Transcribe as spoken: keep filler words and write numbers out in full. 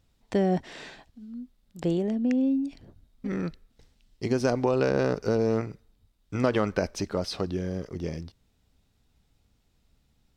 vélemény? Hmm. Igazából ö, ö, nagyon tetszik az, hogy ö, ugye egy